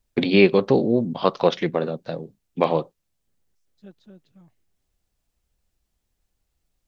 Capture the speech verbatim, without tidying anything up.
फिर ये को तो वो बहुत कॉस्टली पड़ जाता है वो, बहुत। अच्छा अच्छा अच्छा।